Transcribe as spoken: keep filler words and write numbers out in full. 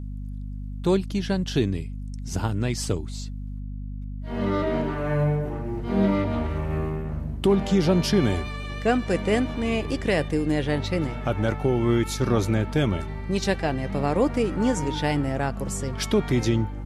Толькі жанчыны з Ганнай Соўсь. Толькі жанчыны. Кампетэнтныя і крэатыўныя жанчыны. Абмяркоўваюць розныя тэмы. Нечаканыя павароты, незвычайныя ракурсы. Штотыдзень